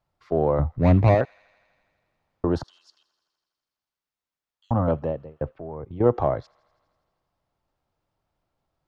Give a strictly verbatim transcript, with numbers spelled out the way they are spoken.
for one part, the owner of that data for your parts.